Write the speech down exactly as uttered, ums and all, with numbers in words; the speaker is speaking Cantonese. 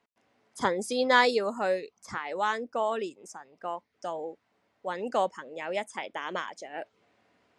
陳師奶要去柴灣歌連臣角道搵個朋友一齊打麻雀